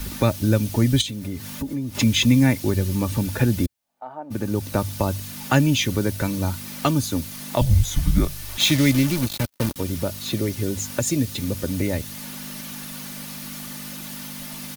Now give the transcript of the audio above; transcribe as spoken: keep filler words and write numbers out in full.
pa lam koibasingi pukning chingsiningai oiraba mafam kharadi ahanbada Loktak Path, ani subada Kangla amasung ahum subada Shiroi Lili Visakam oiriba Shiroi Hills asina chingba panba yai.